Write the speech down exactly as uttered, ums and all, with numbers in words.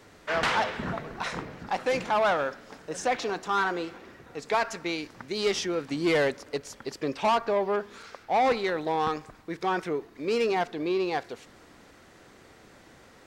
I, I think, however, that section autonomy has got to be the issue of the year. It's, it's, it's been talked over all year long. We've gone through meeting after meeting after